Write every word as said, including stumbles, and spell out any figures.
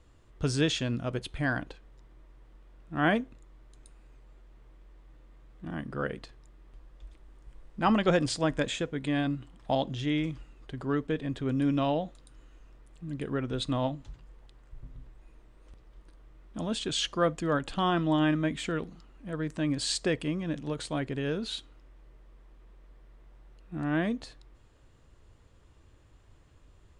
position of its parent. All right? All right, great. Now I'm going to go ahead and select that ship again, Alt G, to group it into a new null. I'm going to get rid of this null. Now let's just scrub through our timeline and make sure everything is sticking, and it looks like it is. All right.